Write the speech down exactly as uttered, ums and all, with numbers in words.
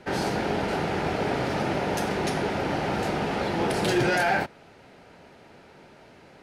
Let's do that.